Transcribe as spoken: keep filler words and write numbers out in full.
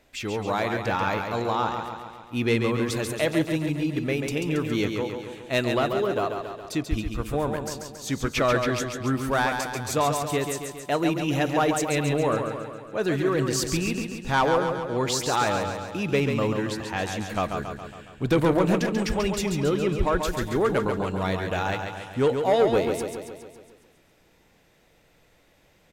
Pure Ride or Die Alive. eBay Motors has everything you need to maintain your vehicle and level it up to peak performance. Superchargers, roof racks, exhaust kits, L E D headlights, and more. Whether you're into speed, power, or style, eBay Motors has you covered. With over one hundred twenty-two million parts for your number one ride or die, you'll always